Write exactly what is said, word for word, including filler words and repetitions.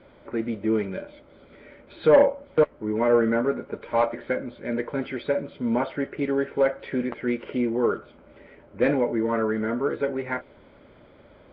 be doing this. So we want to remember that the topic sentence and the clincher sentence must repeat or reflect two to three key words. Then what we want to remember is that we have